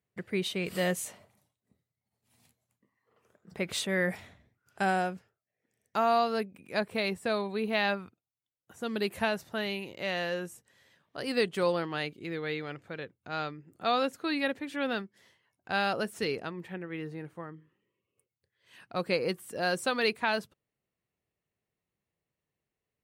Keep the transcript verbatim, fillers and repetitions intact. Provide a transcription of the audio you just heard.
appreciate this picture of oh the okay so we have somebody cosplaying as well either Joel or Mike, either way you want to put it. Um oh that's cool, you got a picture of them. Uh let's see, I'm trying to read his uniform. Okay, it's uh somebody cosplaying